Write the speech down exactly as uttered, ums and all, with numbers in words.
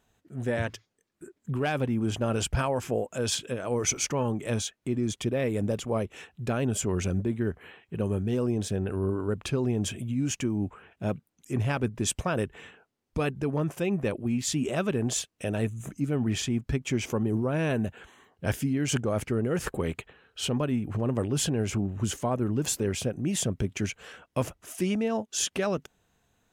that gravity was not as powerful as or as strong as it is today, and that's why dinosaurs and bigger, you know, mammalians and reptilians used to uh, inhabit this planet. But the one thing that we see evidence, and I've even received pictures from Iran a few years ago after an earthquake. Somebody, one of our listeners who, whose father lives there, sent me some pictures of female skeletons